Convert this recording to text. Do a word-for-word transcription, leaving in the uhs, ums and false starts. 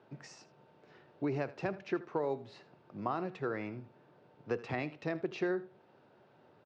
We have temperature probes monitoring the tank temperature,